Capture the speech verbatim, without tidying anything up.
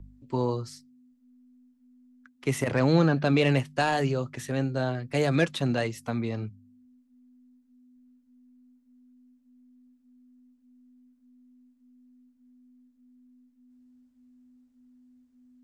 Pues que se reúnan también en estadios, que se venda, que haya merchandise también.